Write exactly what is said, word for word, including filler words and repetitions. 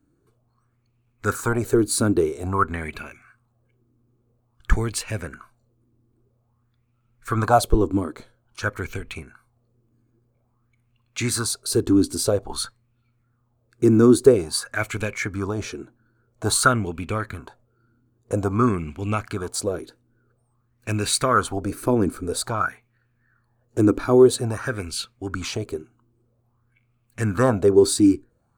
The thirty-third Sunday in Ordinary Time. Towards Heaven. From the Gospel of Mark, chapter thirteen. Jesus said to his disciples, "In those days, after that tribulation, the sun will be darkened, and the moon will not give its light, and the stars will be falling from the sky, and the powers in the heavens will be shaken. And then they will see